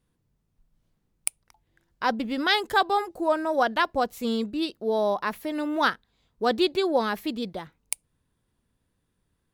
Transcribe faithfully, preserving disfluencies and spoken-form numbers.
Abibiman kabomkuo no wɔda pɔtee bi wɔ afe no mu a wɔdedi wɔn afe dida.